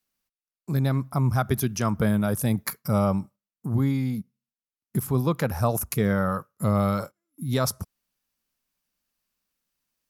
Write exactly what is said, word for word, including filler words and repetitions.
Lenny, I'm, I'm happy to jump in. I think um, we, if we look at healthcare, uh, yes,